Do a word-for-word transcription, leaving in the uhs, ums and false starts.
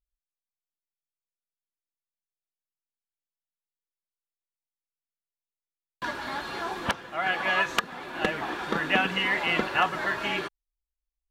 Alright guys, I, we're down here in Albuquerque.